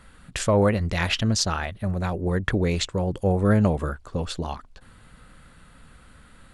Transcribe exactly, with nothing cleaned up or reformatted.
forward and dashed him aside, and without word to waste rolled over and over, close locked.